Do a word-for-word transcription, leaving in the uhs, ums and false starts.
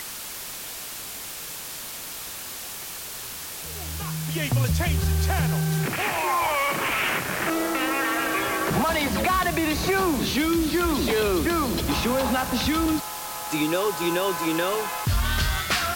Be able to change the channel. Money's gotta be the shoes. Shoes, shoes, shoes. You sure it's not the shoes? Do you know? Do you know? Do you know?